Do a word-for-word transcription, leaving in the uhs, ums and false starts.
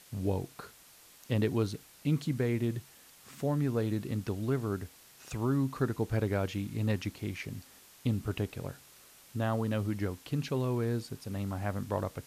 woke. And it was incubated, formulated, and delivered through critical pedagogy in education in particular. Now we know who Joe Kincheloe is. It's a name I haven't brought up a